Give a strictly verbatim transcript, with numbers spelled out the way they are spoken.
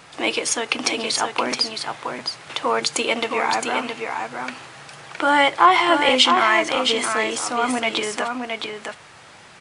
Make it so it continues so upwards, continues upwards towards the end of your eyebrow. The end of your eyebrow. But I have but Asian I eyes, have Asian obviously, eyes, so obviously, I'm gonna do so the. I'm gonna do the